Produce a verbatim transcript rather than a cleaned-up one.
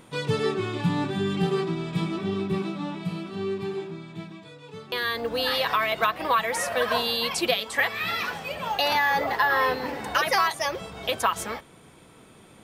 And we are at Rockin' Waters for the two-day trip. And um, it's I bought, awesome. It's awesome.